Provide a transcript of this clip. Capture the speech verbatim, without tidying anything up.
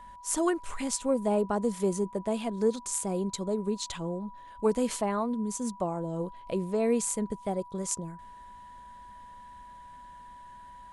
So impressed were they by the visit that they had little to say until they reached home, where they found Missus Barlow a very sympathetic listener.